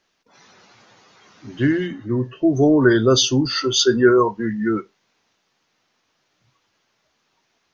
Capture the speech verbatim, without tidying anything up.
Du nous trouvons les Lasouche, seigneurs du lieu.